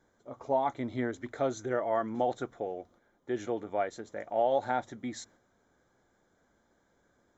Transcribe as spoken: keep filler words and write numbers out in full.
a clock in here is because there are multiple digital devices. They all have to be